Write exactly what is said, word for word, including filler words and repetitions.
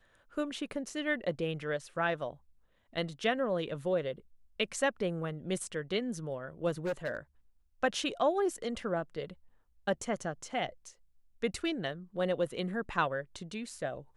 whom she considered a dangerous rival, and generally avoided, excepting when Mister Dinsmore was with her. But she always interrupted a tete-a-tete between them when it was in her power to do so.